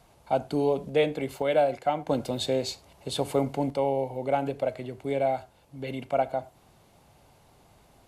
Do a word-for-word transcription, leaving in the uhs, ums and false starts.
actuó dentro y fuera del campo, entonces eso fue un punto grande para que yo pudiera venir para acá.